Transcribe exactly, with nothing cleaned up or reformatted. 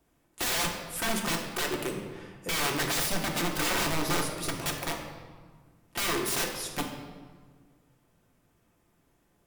føles godt godt igen. Øh, man kan sige, at man drikker, når man sidder og spiser popcorn. Det er jo selv spil.